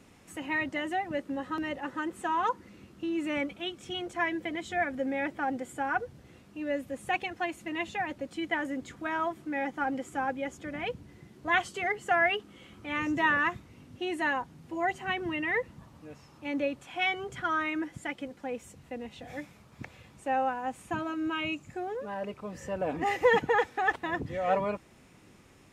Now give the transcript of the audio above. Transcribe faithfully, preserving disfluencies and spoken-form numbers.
Sahara Desert with Mohamed Ahansal. He's an eighteen time finisher of the Marathon des Sables. He was the second place finisher at the two thousand twelve Marathon des Sables yesterday. Last year, sorry. And uh, he's a four time winner yes. and a ten time second place finisher. So, uh, salam alaikum. Wa alaikum salam. You are welcome.